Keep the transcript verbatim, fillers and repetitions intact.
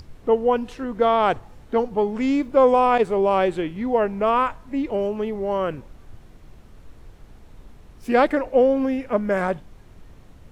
the one true God. Don't believe the lies, Eliza. You are not the only one. See, I can only imagine